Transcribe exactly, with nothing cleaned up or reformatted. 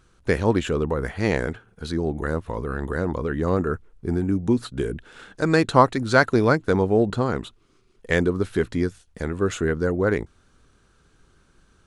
They held each other by the hand, as the old grandfather and grandmother yonder in the new booths did, and they talked exactly like them of old times, and of the fiftieth anniversary of their wedding.